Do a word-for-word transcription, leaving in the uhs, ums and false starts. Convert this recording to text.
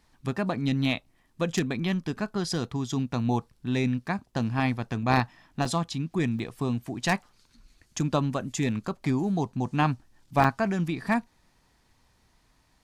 Với các bệnh nhân nhẹ, vận chuyển bệnh nhân từ các cơ sở thu dung tầng một lên các tầng hai và tầng ba là do chính quyền địa phương phụ trách. Trung tâm vận chuyển cấp cứu một một năm và các đơn vị khác